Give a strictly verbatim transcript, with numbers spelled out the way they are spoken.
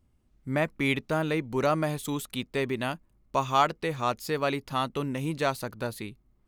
ਮੈਂ ਪੀੜਤਾਂ ਲਈ ਬੁਰਾ ਮਹਿਸੂਸ ਕੀਤੇ ਬਿਨਾਂ ਪਹਾੜ 'ਤੇ ਹਾਦਸੇ ਵਾਲੀ ਥਾਂ ਤੋਂ ਨਹੀਂ ਜਾ ਸਕਦਾ ਸੀ।